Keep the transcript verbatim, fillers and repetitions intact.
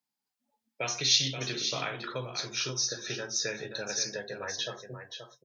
Was geschieht mit dem Übereinkommen zum Schutz der finanziellen Interessen der Gemeinschaften?